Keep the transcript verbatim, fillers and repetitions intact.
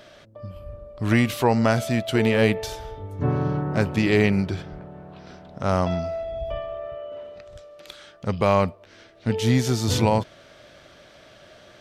read from Matthew twenty-eight at the end um, about Jesus' last